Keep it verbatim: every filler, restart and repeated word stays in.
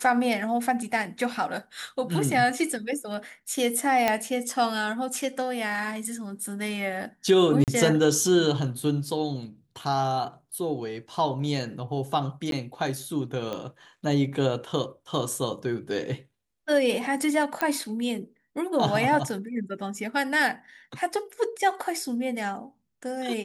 放面，然后放鸡蛋就好了。我不想要嗯，去准备什么切菜啊、切葱啊，然后切豆芽啊还是什么之类的。就你我会觉得，真的是很尊重它作为泡面，然后方便快速的那一个特特色，对不对？对，它就叫快熟面。如果我要准备很多东西的话，那它就不叫快熟面了。对。